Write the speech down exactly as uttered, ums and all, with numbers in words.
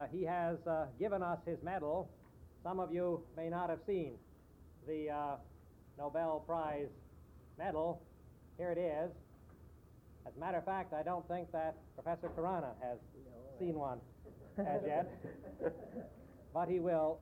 He has uh, given us his medal. Some of you may not have seen the uh, Nobel Prize medal. Here it is. As a matter of fact, I don't think that Professor Khurana has no, seen one as yet, but he will